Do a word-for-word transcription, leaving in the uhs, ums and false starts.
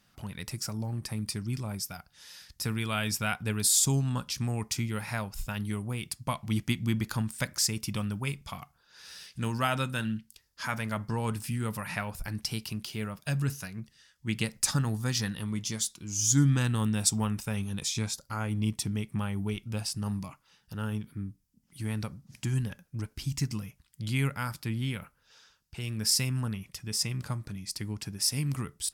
point. It takes a long time to realize that, to realize that there is so much more to your health than your weight, but we be, we become fixated on the weight part. You know, rather than having a broad view of our health and taking care of everything, we get tunnel vision and we just zoom in on this one thing, and it's just, I need to make my weight this number, and I you end up doing it repeatedly, year after year, paying the same money to the same companies to go to the same groups